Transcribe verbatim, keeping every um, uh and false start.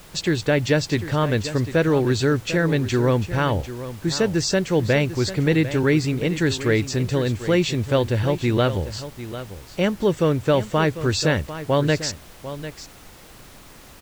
Investors digested comments from Federal Reserve Chairman Jerome Powell, who said the central bank was committed to raising interest rates until inflation fell to healthy levels. Amplifone fell five percent, while Next